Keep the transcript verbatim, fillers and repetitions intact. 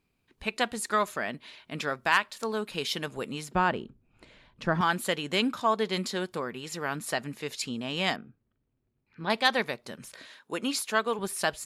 picked up his girlfriend, and drove back to the location of Whitney's body. Trahan said he then called it into authorities around seven fifteen a.m. Like other victims, Whitney struggled with substance